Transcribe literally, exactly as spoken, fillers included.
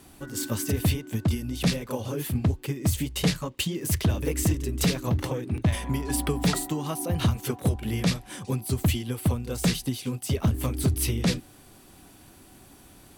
Das, was dir fehlt, wird dir nicht mehr geholfen. Mucke ist wie Therapie, ist klar, wechsel den Therapeuten. Mir ist bewusst, du hast einen Hang für Probleme und so viele von, dass sich nicht lohnt, sie anfangen zu zählen.